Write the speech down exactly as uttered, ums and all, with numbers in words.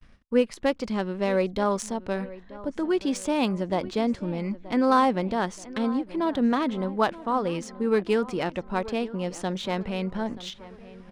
We expected to have a very dull supper, but the witty sayings of that gentleman enlivened us, and you cannot imagine of what follies we were guilty after partaking of some champagne punch.